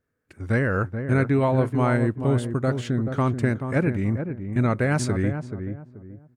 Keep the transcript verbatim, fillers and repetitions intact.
there, there and I do all and of I do my, my post-production content, content editing, editing in Audacity. In Audacity.